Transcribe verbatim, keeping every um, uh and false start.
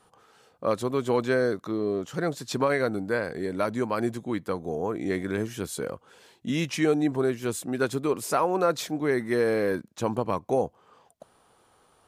아, 저도 저 어제 그 촬영실 지방에 갔는데, 예, 라디오 많이 듣고 있다고 얘기를 해주셨어요. 이주연님 보내주셨습니다. 저도 사우나 친구에게 전파받고